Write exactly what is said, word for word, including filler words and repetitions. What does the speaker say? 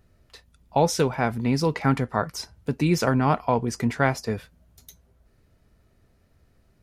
also have nasal counterparts, but these are not always contrastive.